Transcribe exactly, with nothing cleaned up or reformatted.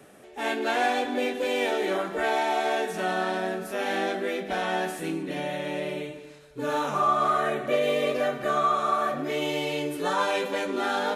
And let me feel your presence every passing day. The heartbeat of God means life and love.